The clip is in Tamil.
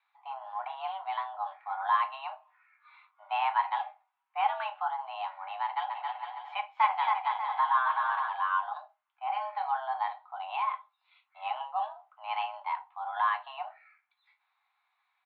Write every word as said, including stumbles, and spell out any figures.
முடியில் விளங்கும் பொருளாகியும் தேவர்கள் பெருமை பொருந்திய முனிவர்கள் சித்தர்கள் முதலானவர்களாலும் தெரிந்து கொள்வதற்குரிய எங்கும் நிறைந்த பொருளாகியும்